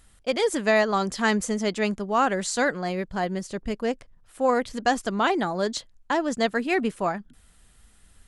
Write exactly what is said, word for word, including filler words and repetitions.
"It is a very long time since I drank the water, certainly," replied Mister Pickwick, "for, to the best of my knowledge, I was never here before."